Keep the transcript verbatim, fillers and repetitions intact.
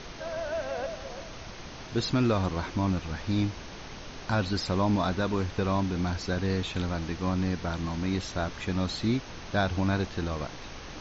بسم الله الرحمن الرحیم. عرض سلام و ادب و احترام به محضر شنوندگان برنامه سبک شناسی در هنر تلاوت.